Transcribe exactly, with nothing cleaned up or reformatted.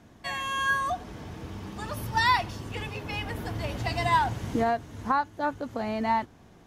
Little Swag, she's gonna be famous someday. Check it out. Yep, hopped off the plane at